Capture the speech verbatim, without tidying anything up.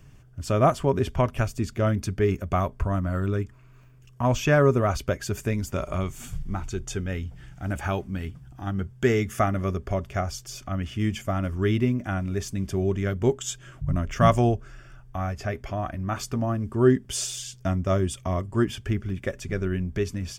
And so that's what this podcast is going to be about primarily. I'll share other aspects of things that have mattered to me and have helped me. I'm a big fan of other podcasts. I'm a huge fan of reading and listening to audiobooks when I travel. I take part in mastermind groups, and those are groups of people who get together in business